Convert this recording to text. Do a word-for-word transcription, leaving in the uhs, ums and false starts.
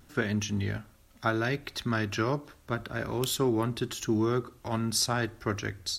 engineer. I liked my job, but I also wanted to work on side projects.